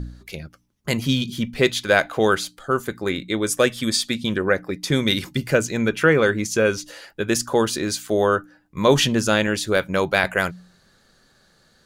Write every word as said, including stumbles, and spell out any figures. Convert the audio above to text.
camp. And he he pitched that course perfectly. It was like he was speaking directly to me, because in the trailer, he says that this course is for motion designers who have no background.